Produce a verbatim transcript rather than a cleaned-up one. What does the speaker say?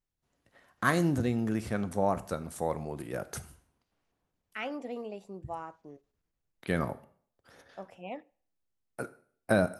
eindringlichen Worten formuliert. Eindringlichen Worten. Genau. Okay. Äh,